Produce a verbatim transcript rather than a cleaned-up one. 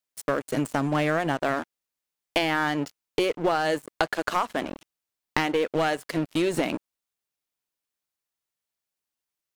experts in some way or another, and it was a cacophony, and it was confusing.